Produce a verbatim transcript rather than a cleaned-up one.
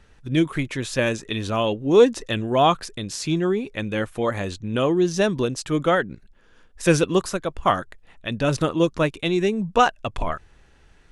The new creature says it is all woods and rocks and scenery and therefore has no resemblance to a garden. Says it looks like a park and does not look like anything but a park.